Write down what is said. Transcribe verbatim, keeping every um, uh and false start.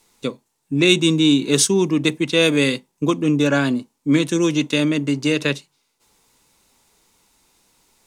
leydi ndi e suudu deputeɓe goɗɗondirani metruji temedde jeetati